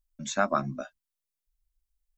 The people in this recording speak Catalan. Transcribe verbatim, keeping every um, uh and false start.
Sa bamba.